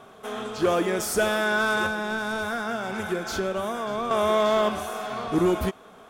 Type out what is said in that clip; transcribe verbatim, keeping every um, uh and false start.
جای سنگ چرام رو